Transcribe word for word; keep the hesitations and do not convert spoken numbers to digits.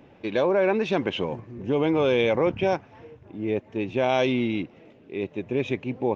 La obra grande ya empezó. Yo vengo de Rocha y este, ya hay este, tres equipos